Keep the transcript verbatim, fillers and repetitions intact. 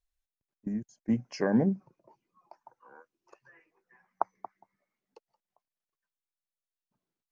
Do you speak German?